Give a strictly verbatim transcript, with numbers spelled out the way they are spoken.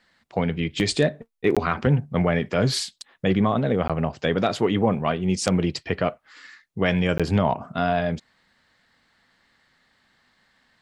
point of view just yet. It will happen. And when it does, maybe Martinelli will have an off day, but that's what you want, right? You need somebody to pick up when the other's not. Um,